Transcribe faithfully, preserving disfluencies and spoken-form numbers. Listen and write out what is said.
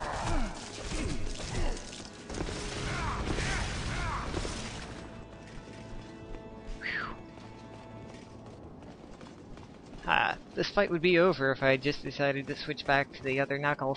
Ah, this fight would be over if I had just decided to switch back to the other Knuckles.